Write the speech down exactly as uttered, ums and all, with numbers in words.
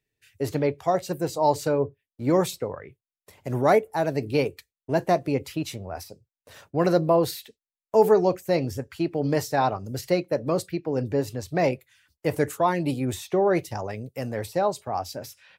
is to make parts of this also your story. And right out of the gate, let that be a teaching lesson. One of the most overlooked things that people miss out on, the mistake that most people in business make if they're trying to use storytelling in their sales process,